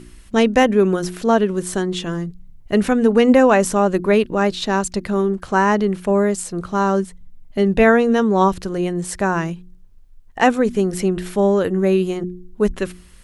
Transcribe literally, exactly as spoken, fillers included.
My bedroom was flooded with sunshine, and from the window I saw the great white Shasta cone clad in forests and clouds and bearing them loftily in the sky. Everything seemed full and radiant with the